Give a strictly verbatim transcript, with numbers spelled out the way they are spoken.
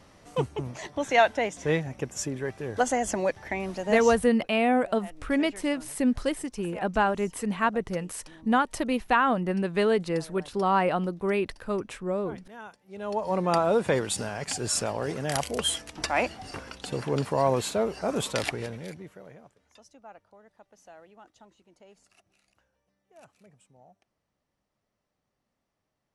We'll see how it tastes. See, I get the seeds right there. Let's add some whipped cream to this. There was an air of primitive simplicity about its inhabitants, not to be found in the villages which lie on the Great Coach Road. Right, now, you know what? One of my other favorite snacks is celery and apples. Right. So if it wasn't for all this sto other stuff we had in here, it'd be fairly healthy. So let's do about a quarter cup of celery. You want chunks you can taste? Yeah, make them small.